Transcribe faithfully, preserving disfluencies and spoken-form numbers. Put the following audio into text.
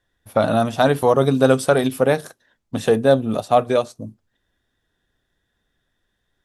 فانا مش عارف هو الراجل ده لو سرق الفراخ مش هيديها بالاسعار دي اصلا.